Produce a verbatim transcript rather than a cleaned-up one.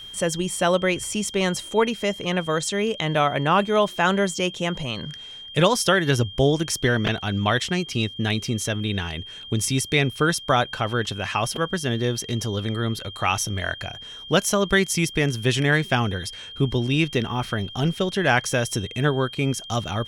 as we celebrate C-SPAN's forty-fifth anniversary and our inaugural Founders Day campaign. It all started as a bold experiment on March nineteenth, nineteen seventy-nine, when C-SPAN first brought coverage of the House of Representatives into living rooms across America. Let's celebrate C-SPAN's visionary founders who believed in offering unfiltered access to the inner workings of our